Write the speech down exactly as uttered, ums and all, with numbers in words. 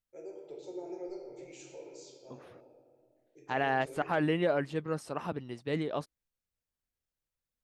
لا ده كنت بصلي على النبي، ده مفيش خالص. اوف. ف انا التانيين الصراحه كانوا. اللينير الجبرا الصراحه بالنسبه لي